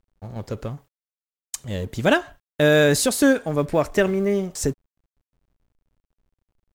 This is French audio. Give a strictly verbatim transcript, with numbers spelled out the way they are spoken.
en top un. Et puis voilà. Euh, sur ce, on va pouvoir terminer cette